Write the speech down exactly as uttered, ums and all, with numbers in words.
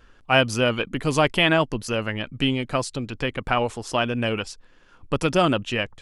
I observe it because I can't help observing it, being accustomed to take a powerful slight of notice. But I don't object.